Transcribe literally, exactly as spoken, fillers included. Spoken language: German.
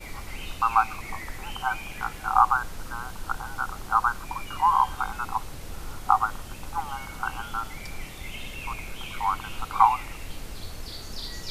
die man Microsoft intern sieht, dass die Arbeitswelt verändert und die Arbeitskultur auch verändert, auch die Arbeitsbedingungen verändern, so die Stichworte Vertrauen